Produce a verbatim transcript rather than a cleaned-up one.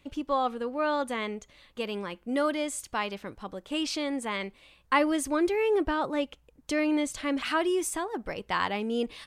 people all over the world and getting like noticed by different publications. And I was wondering about like during this time, how do you celebrate that? I mean,